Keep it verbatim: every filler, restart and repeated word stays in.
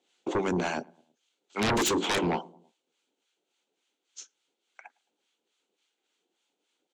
منها نموذج الفارما.